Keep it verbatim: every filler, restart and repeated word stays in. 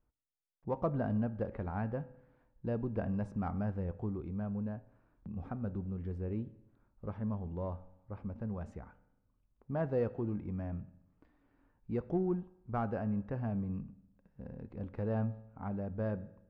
وقبل أن نبدأ كالعادة لا بد أن نسمع ماذا يقول إمامنا محمد بن الجزري رحمه الله رحمة واسعة. ماذا يقول الإمام؟ يقول بعد أن انتهى من الكلام على باب